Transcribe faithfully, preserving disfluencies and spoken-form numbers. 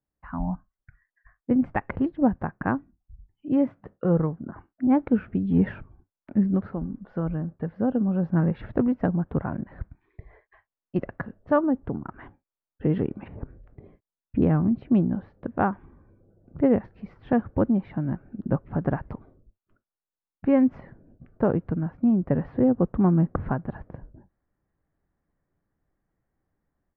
Więc tak, liczba taka jest równa. Jak już widzisz, znów są wzory, te wzory możesz znaleźć w tablicach maturalnych. I tak, co my tu mamy? Przyjrzyjmy się. pięć minus dwa pierwiastki z trzech podniesione do kwadratu. Więc to i to nas nie interesuje, bo tu mamy kwadrat.